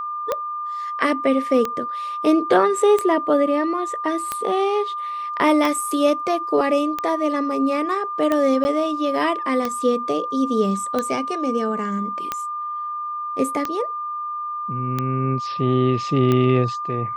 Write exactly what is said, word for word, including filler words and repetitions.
Ah, perfecto. Entonces la podríamos hacer a las siete cuarenta de la mañana, pero debe de llegar a las siete y diez, o sea que media hora antes. ¿Está bien? Mm, sí, sí, este.